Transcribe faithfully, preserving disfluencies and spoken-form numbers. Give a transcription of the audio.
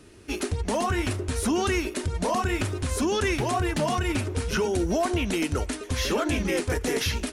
మోరి సూరి మోరి సూరి మోరి మోరి యో ఓని నేను షోని నే పెతేషి